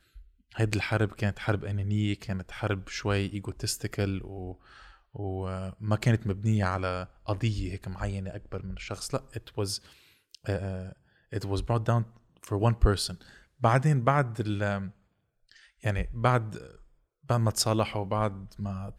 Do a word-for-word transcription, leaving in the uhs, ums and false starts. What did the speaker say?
هيدي الحرب كانت حرب أنانية، كانت حرب شوي ايجوتستيكال و... وما كانت مبنية على قضية هيك معينة أكبر من الشخص. لا it was uh, it was brought down for one person. بعدين بعد ال... يعني بعد بعد ما تصالحوا، بعد ما